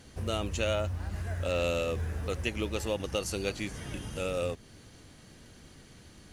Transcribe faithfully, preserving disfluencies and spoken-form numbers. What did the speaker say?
आमच्या प्रत्येक लोकसभा मतदारसंघाची